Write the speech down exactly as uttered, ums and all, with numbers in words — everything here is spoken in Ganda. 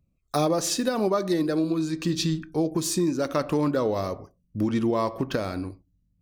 Abasiraamu bagenda mu muzikiti okusinza Katonda waabwe buli Lwakutaano.